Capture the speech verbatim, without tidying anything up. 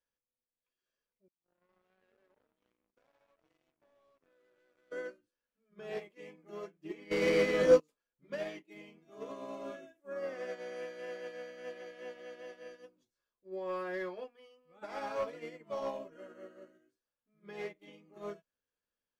Making good deals, making good friends. Wyoming Valley Motors, making good